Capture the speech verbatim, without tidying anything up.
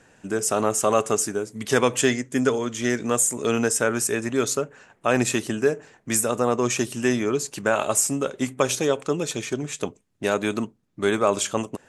de sana salatasıyla bir kebapçıya gittiğinde o ciğer nasıl önüne servis ediliyorsa aynı şekilde biz de Adana'da o şekilde yiyoruz ki ben aslında ilk başta yaptığımda şaşırmıştım. Ya diyordum böyle bir alışkanlık mı?